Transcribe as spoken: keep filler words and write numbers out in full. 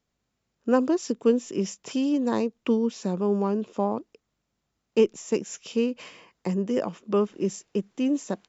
Number Sequence is T nine two seven one four eight six K and date of birth is eighteen September